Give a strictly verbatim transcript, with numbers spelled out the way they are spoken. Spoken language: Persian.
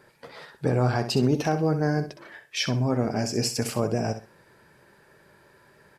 به راحتی میتوانند شما را از استفاده از